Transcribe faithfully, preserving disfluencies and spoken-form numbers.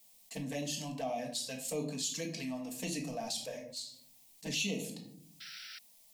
conventional diets that focus strictly on the physical aspects, the shift.